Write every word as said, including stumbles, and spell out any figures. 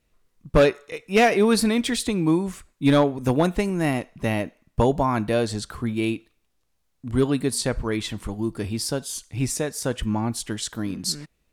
but yeah, it was an interesting move. You know, the one thing that, that Boban does is create really good separation for Luka. He such he sets such monster screens. Mm-hmm.